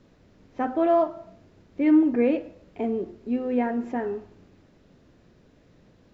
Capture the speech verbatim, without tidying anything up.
Sapporo Film Grade and Eu Yan Sang